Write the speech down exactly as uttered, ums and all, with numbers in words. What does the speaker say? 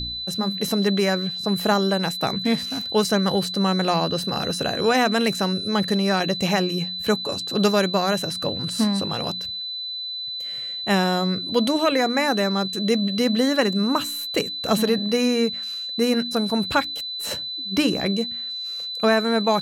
Alltså man, liksom det blev som frallor nästan. Och sen med ost och marmelad och smör och sådär. Och även liksom, man kunde göra det till helgfrukost. Och då var det bara så här scones mm. som man åt. Um, och då håller jag med dig om att det, det blir väldigt mastigt. Alltså mm. det, det, det är en sån kompakt deg. Och även med bak